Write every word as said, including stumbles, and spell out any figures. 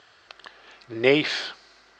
neef